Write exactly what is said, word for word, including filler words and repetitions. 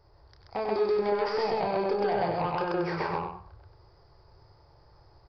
And did you never say anything like an uncle before?